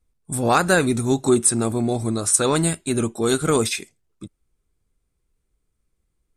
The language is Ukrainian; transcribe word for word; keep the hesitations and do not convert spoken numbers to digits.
Влада відгукується на вимогу населення і друкує гроші.